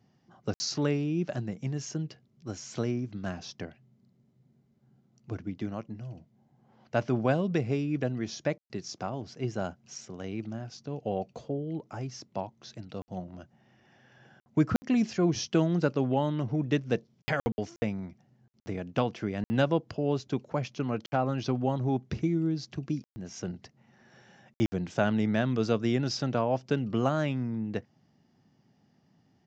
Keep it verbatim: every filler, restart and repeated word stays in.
The slave and the innocent, the slave master. But we do not know that the well-behaved and respected spouse is a slave master or coal ice box in the home. We quickly throw stones at the one who did the terrible thing, the adultery, and never pause to question or challenge the one who appears to be innocent. Even family members of the innocent are often blind